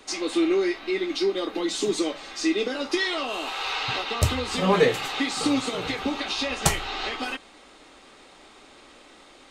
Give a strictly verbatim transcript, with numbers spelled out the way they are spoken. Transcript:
Su lui Ealing Junior, poi Suso si libera il tiro, la conclusione di Suso che buca Szczesny e